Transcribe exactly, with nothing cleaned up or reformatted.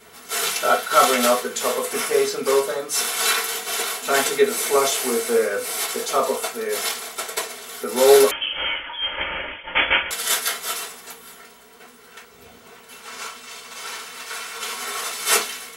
uh, covering up the top of the case on both ends, trying to get it flush with uh, the top of the, the roll.